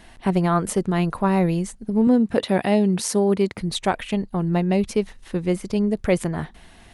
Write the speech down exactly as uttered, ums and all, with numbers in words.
Having answered my inquiries, the woman put her own sordid construction on my motive for visiting the prisoner.